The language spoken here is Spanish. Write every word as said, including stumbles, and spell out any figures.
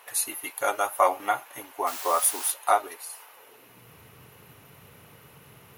especifica la fauna en cuanto a sus aves.